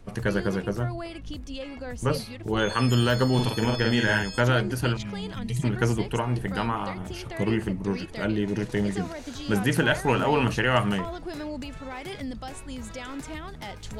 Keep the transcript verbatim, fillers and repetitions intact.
كذا كذا كذا بس. والحمد لله جابوا تقييمات جميله يعني، وكذا اديتها لكذا دكتور عندي في الجامعه شكروا لي في البروجكت، قال لي بروجكت جميل جدا، بس دي في الاخر والاول مشاريع وهميه.